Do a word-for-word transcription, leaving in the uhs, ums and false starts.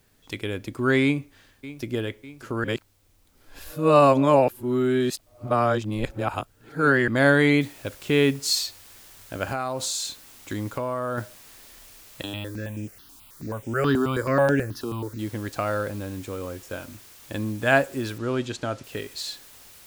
to get a degree, to get a career. You're married, have kids, have a house, dream car, and then work really, really hard until you can retire and then enjoy life then. And that is really just not the case.